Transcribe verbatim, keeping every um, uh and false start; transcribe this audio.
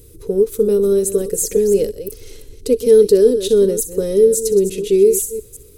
support from allies like Australia. To counter China's plans to introduce